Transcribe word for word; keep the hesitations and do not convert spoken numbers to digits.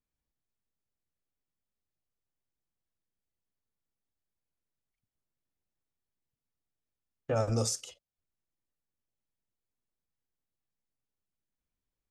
Lewandowski.